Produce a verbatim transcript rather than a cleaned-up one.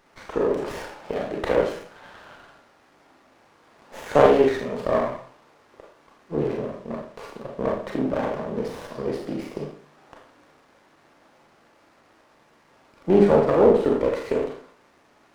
proofs, yeah, because striations are really not, not, not, not too bad on this, on this beastie. These ones are also textured.